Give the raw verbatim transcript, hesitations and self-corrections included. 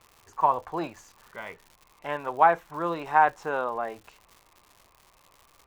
Just call the police. Right. And the wife really had to, like,